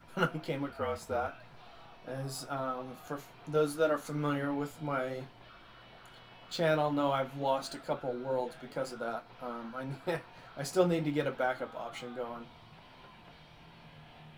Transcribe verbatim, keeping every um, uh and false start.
when I came across that. As um, for those that are familiar with my channel know, I've lost a couple worlds because of that. Um, I I still need to get a backup option going.